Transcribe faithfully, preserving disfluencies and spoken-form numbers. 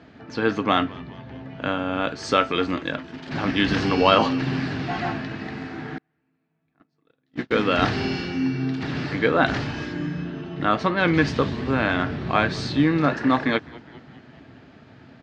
So here's the plan. Uh, it's circle, isn't it? Yeah. I haven't used this in a while. You go there. You go there. Now, something I missed up there. I assume that's nothing I